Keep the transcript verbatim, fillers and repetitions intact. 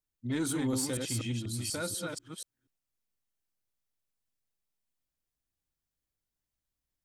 Mesmo você atingindo sucesso?